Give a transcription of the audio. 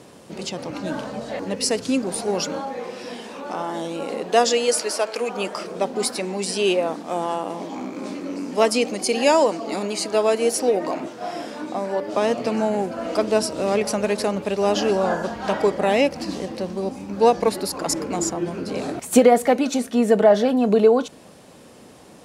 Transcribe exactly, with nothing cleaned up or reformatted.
Напечатал книги. Написать книгу сложно. Даже если сотрудник, допустим, музея владеет материалом, он не всегда владеет слогом. Вот, поэтому, когда Александра Александровна предложила вот такой проект, это было, была просто сказка на самом деле. Стереоскопические изображения были очень...